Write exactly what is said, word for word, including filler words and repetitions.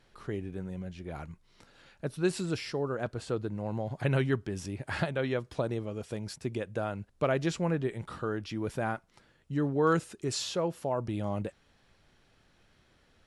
created in the image of God. And so this is a shorter episode than normal. I know you're busy. I know you have plenty of other things to get done, but I just wanted to encourage you with that. Your worth is so far beyond